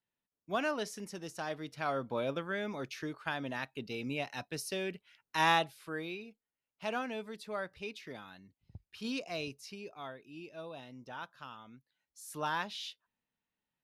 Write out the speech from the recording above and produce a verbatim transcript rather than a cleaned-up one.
Want to listen to this Ivory Tower Boiler Room or True Crime in Academia episode ad-free? Head on over to our Patreon, P-A-T-R-E-O-N dot com slash